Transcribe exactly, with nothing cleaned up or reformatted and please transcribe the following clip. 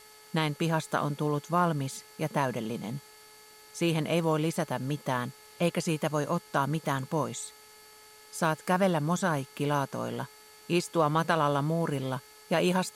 Näin pihasta on tullut valmis ja täydellinen. Siihen ei voi lisätä mitään, eikä siitä voi ottaa mitään pois. Saat kävellä mosaikkilaatoilla, istua matalalla muurilla ja ihastua